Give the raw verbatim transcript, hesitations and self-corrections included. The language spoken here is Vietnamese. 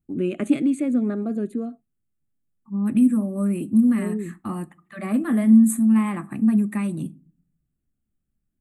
Về à chị đã đi xe giường nằm bao giờ chưa? Ờ, đi rồi nhưng mà Ừ. ờ, từ đấy mà lên Sơn La là khoảng bao nhiêu cây nhỉ?